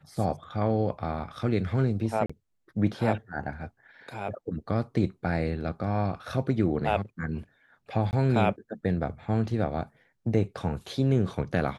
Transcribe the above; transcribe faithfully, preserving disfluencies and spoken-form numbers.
สอบเข้าอ่าเข้าเรียนห้องเรียนพิเศษครับวิทยาครับศาสตร์อะครับครับแล้วผมก็ติดไปแล้วก็เข้าไปอยู่ในครับห้องนั้นเพอห้องนี้ครับจะเป็นแบบห้องที่แบบว่าเด็กของที่หนึ่งของแต่ละ